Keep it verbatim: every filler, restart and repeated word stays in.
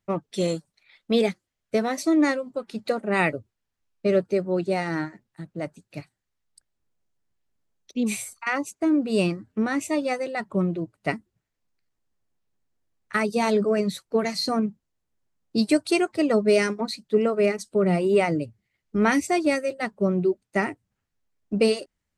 Ok, mira, te va a sonar un poquito raro, pero te voy a, a platicar. Dime. Quizás también, más allá de la conducta, hay algo en su corazón. Y yo quiero que lo veamos y tú lo veas por ahí, Ale. Más allá de la conducta, ve